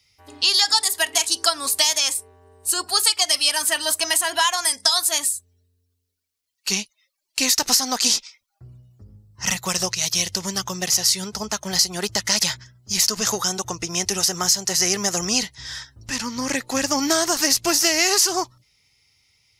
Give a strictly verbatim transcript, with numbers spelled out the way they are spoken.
Y luego desperté aquí con ustedes. Supuse que debieron ser los que me salvaron entonces. ¿Qué? ¿Qué está pasando aquí? Recuerdo que ayer tuve una conversación tonta con la señorita Kaya y estuve jugando con Pimiento y los demás antes de irme a dormir. Pero no recuerdo nada después de eso.